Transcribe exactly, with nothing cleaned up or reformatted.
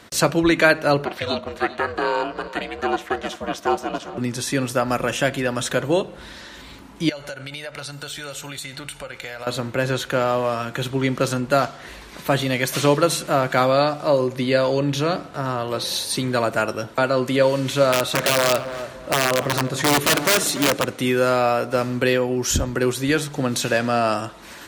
S'ha publicat el perfil del contractant del manteniment de les franges forestals de les organitzacions de Marreixac i de Mascarbó i el termini de presentació de sol·licituds perquè les empreses que, que es vulguin presentar facin aquestes obres acaba el dia onze a les cinc de la tarda. Ara el dia onze s'acaba la presentació d'ofertes i a partir de, de en, breus, en breus dies començarem a,